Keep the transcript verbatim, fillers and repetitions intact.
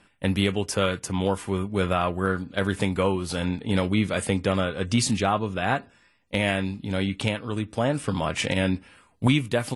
and be able to to morph with with uh, where everything goes. And you know, we've I think done a, a decent job of that. And you know, you can't really plan for much. And we've definitely